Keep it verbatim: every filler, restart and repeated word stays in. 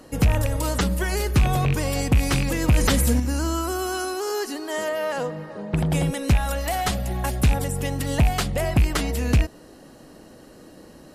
You thought it was a free throw, baby. We was just delusional. We came in our late. Our time has been delayed, baby. We do.